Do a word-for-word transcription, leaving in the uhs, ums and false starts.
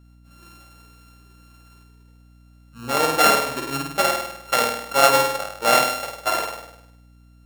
Know that the impact